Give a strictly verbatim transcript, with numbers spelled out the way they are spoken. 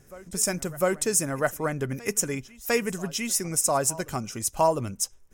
percent of voters in a referendum in Italy favoured reducing the size of the country's parliament.